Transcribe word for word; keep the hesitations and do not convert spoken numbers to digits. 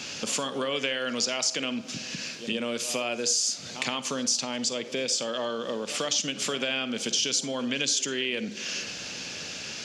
the front row there and was asking them, you know, if uh, this conference times like this are, are a refreshment for them, if it's just more ministry. And